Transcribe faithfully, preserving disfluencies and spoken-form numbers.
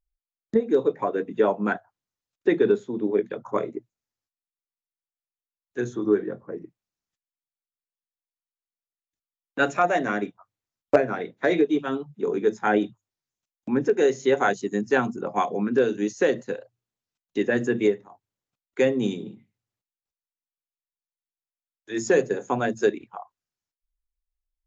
这个会跑得比较慢，这个的速度会比较快一点，这速度会比较快一点。那差在哪里？在哪里？还有一个地方有一个差异。我们这个写法写成这样子的话，我们的 reset 写在这边，跟你 reset 放在这里哈，